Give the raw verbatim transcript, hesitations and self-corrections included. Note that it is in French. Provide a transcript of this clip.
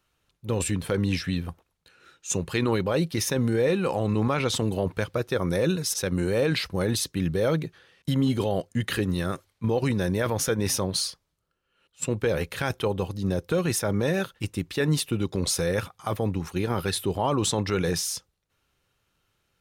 dans une famille juive. Son prénom hébraïque est Samuel en hommage à son grand-père paternel, Samuel Shmuel Spielberg, immigrant ukrainien, mort une année avant sa naissance. Son père est créateur d'ordinateurs et sa mère était pianiste de concert avant d'ouvrir un restaurant à Los Angeles.